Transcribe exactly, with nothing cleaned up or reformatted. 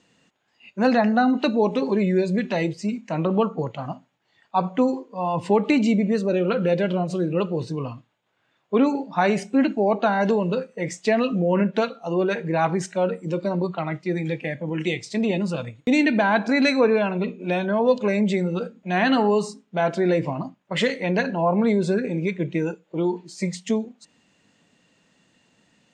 എന്നാൽ രണ്ടാമത്തെ പോർട്ട് ഒരു U S B type C thunderbolt പോർട്ടാണ്. Up to forty G B P S വരെയുള്ള data transfer ഇതിലൂടെ possible ആണ്. ഒരു ഹൈ സ്പീഡ് പോർട്ട് ആയതുകൊണ്ട് എക്സ്റ്റേണൽ മോണിറ്റർ അതുപോലെ ഗ്രാഫിക്സ് കാർഡ് ഇതൊക്കെ നമുക്ക് കണക്ട് ചെയ്ത് ഇതിന്റെ കേപ്പബിലിറ്റി എക്സ്റ്റെൻഡ് ചെയ്യാനും സാധിക്കും. ഇനി ഇതിന്റെ ബാറ്ററിയിലേക്ക് വരികയാണെങ്കിൽ ലെനോവോ ക്ലെയിം ചെയ്യുന്നത് നയൻ അവേഴ്സ് ബാറ്ററി ലൈഫ് ആണ്. പക്ഷേ എൻ്റെ നോർമൽ യൂസേജ് എനിക്ക് കിട്ടിയത് ഒരു സിക്സ് ടു